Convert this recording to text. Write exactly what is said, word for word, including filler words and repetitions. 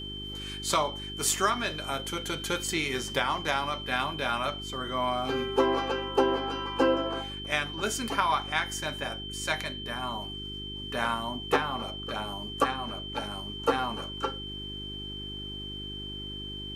So the strum in uh, Toot Toot Tootsie is down, down, up, down, down, up. So we're going, and listen to how I accent that second down, down, down, up, down, down, up, down, down, up.